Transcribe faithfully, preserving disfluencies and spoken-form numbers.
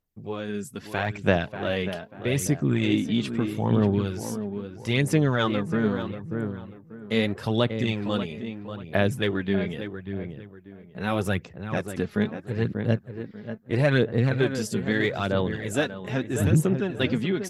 was the fact that like basically each performer was dancing around the room and collecting money as they were doing it. And I was like, that's different. It had a, it had a, just a very odd element. Is that is that something like if you